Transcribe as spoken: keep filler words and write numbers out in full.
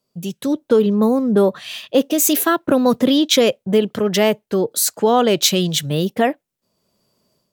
di tutto il mondo e che si fa promotrice del progetto Scuole Changemaker?